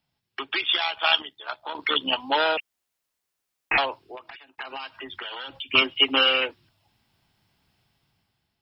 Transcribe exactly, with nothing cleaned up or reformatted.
dubbii siyaasaa miti rakkoon keenya immoo waggaa shantabaattis ga'ootti keessinee